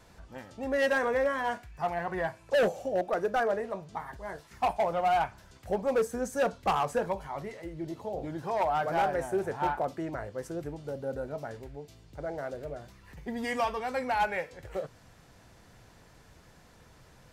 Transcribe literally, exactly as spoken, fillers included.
นี่ไม่ได้ได้มาง่ายๆนะทำไงครับพี่โอ้โหกว่าจะได้มานี่ลำบากมากโอ้โหทำไมอ่ะผมเพิ่งไปซื้อเสื้อเปล่าเสื้อขาวๆที่ไอยูนิโคยูนิโควันนั้นไปซื้อเสร็จปุ๊บก่อนปีใหม่ไปซื้อเสร็จปุ๊บเดินเดินเดินเข้าไปปุ๊บพนักงานเดินเข้ามามียืนรอตรงนั้นตั้งนานเนี่ย